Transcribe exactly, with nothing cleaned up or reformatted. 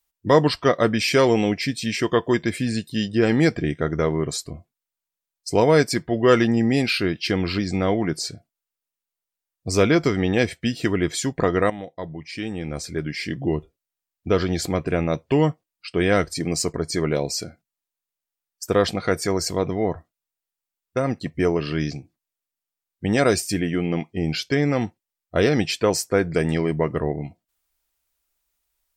Бабушка обещала научить еще какой-то физике и геометрии, когда вырасту. Слова эти пугали не меньше, чем жизнь на улице. За лето в меня впихивали всю программу обучения на следующий год, даже несмотря на то, что я активно сопротивлялся. Страшно хотелось во двор. Там кипела жизнь. Меня растили юным Эйнштейном, а я мечтал стать Данилой Багровым.